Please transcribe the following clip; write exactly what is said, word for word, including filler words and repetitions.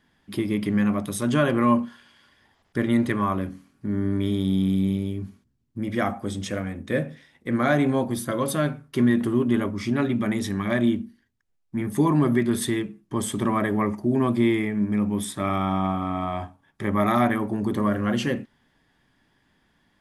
che, che- che mi hanno fatto assaggiare, però per niente male. Mi, mi piacque sinceramente. E magari mo questa cosa che mi hai detto tu della cucina libanese, magari mi informo e vedo se posso trovare qualcuno che me lo possa preparare o comunque trovare una ricetta.